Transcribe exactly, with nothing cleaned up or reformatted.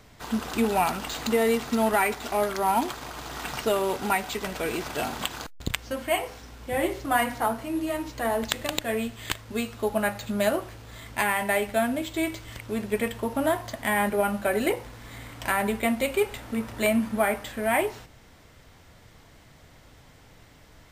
you want. There is no right or wrong. So my chicken curry is done. So friends, here is my South Indian style chicken curry with coconut milk, and I garnished it with grated coconut and one curry leaf, and you can take it with plain white rice.